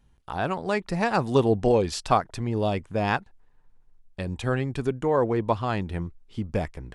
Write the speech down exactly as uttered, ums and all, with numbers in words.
I don't like to have little boys talk to me like that." And turning to the doorway behind him, he beckoned.